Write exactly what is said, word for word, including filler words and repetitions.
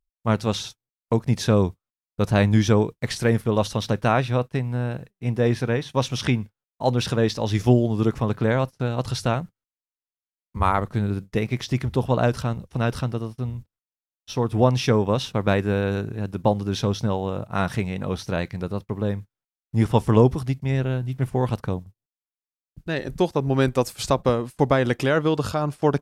Maar het was ook niet zo dat hij nu zo extreem veel last van slijtage had in, uh, in deze race. Was misschien anders geweest als hij vol onder druk van Leclerc had, uh, had gestaan. Maar we kunnen er denk ik stiekem toch wel uitgaan, van uitgaan dat het een soort one-show was. Waarbij de, ja, de banden er zo snel uh, aangingen in Oostenrijk. En dat dat probleem in ieder geval voorlopig niet meer, uh, niet meer voor gaat komen. Nee, en toch dat moment dat Verstappen voorbij Leclerc wilde gaan voor de